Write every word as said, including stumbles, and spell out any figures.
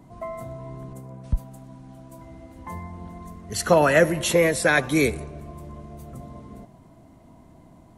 It's called Every Chance I Get.